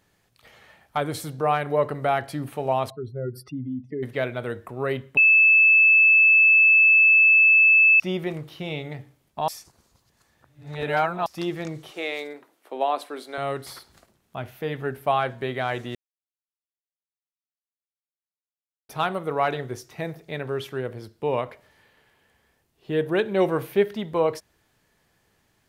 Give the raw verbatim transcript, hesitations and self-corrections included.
Hi, this is Brian. Welcome back to Philosopher's Notes T V. We've got another great book. Stephen King. I don't know. Stephen King, Philosopher's Notes, my favorite five big ideas. Time of the writing of this tenth anniversary of his book, he had written over fifty books.